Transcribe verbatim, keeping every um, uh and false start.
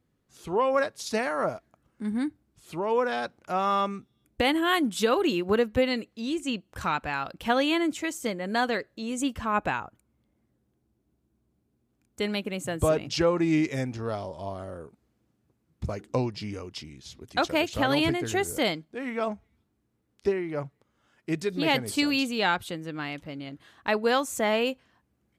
Throw it at Sarah. Mm-hmm. Throw it at um, Benha and Jody would have been an easy cop out. Kellyanne and Tristan, another easy cop out. Didn't make any sense but to me. But Jody and Darrell are like O G O Gs with each okay, other. Okay, so Kellyanne and Tristan. There you go. There you go. It didn't he make any sense. He had two easy options, in my opinion. I will say,